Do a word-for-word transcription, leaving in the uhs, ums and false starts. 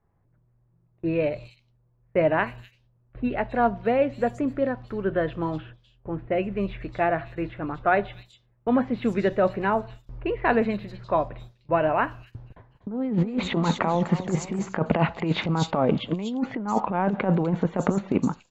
que é, será que através da temperatura das mãos consegue identificar a artrite reumatoide? Vamos assistir o vídeo até o final? Quem sabe a gente descobre. Bora lá? Não existe uma causa específica para artrite reumatoide, nenhum sinal claro que a doença se aproxima.